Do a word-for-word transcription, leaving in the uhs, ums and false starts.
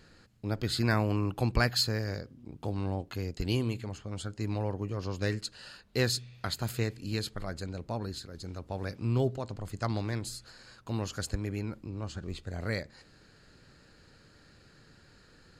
una piscina, un complex eh, com el que tenim i que ens podem sentir molt orgullosos d'ells, és, està fet i és per la gent del poble, i si la gent del poble no ho pot aprofitar en moments com els que estem vivint, no serveix per a res.